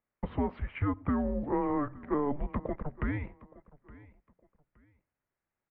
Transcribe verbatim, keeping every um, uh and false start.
Posso assistir até o a, a luta contra o Pain?